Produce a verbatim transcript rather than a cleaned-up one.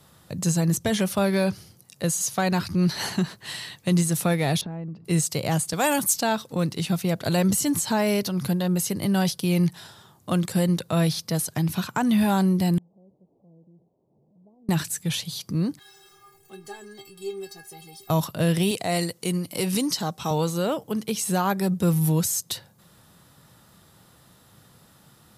Das ist eine Special-Folge. Es ist Weihnachten. Wenn diese Folge erscheint, ist der erste Weihnachtstag und ich hoffe, ihr habt alle ein bisschen Zeit und könnt ein bisschen in euch gehen und könnt euch das einfach anhören, denn Weihnachtsgeschichten. Und dann gehen wir tatsächlich auch reell in Winterpause und ich sage bewusst